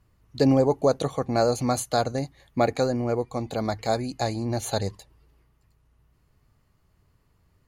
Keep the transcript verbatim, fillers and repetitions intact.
De nuevo cuatro jornadas más tarde, marca de nuevo contra Maccabi Ahí Nazaret.